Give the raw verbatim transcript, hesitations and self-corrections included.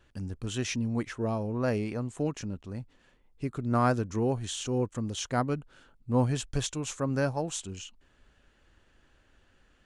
In the position in which Raoul lay, unfortunately, he could neither draw his sword from the scabbard nor his pistols from their holsters.